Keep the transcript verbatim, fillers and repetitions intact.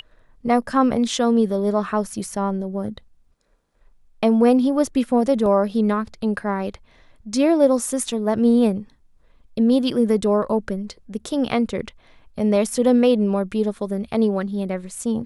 Now come and show me the little house you saw in the wood." And when he was before the door, he knocked and cried, "Dear little sister, let me in." Immediately the door opened, the king entered, and there stood a maiden more beautiful than anyone he had ever seen.